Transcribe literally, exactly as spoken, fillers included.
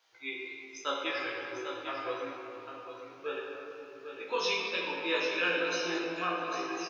che sta piacendo, sta piacendo, sta piacendo. E così ecco, riesci a creare la sinergia tra i